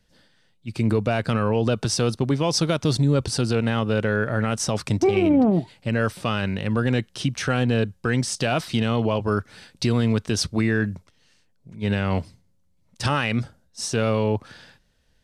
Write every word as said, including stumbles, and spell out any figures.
You can go back on our old episodes, but we've also got those new episodes out now that are, are not self-contained Ooh. and are fun. And we're going to keep trying to bring stuff, you know, while we're dealing with this weird, you know, time. So